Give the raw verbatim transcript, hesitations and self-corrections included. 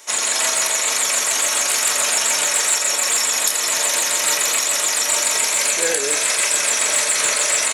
There it is.